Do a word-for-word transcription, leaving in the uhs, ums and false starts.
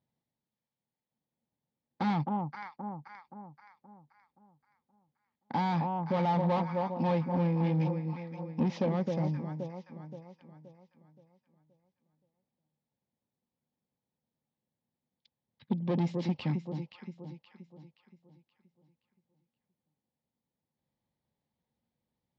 Ah, ah, pour la voix. Oui, oui, oui, oui. Oui, c'est vrai que ça. Footballistique.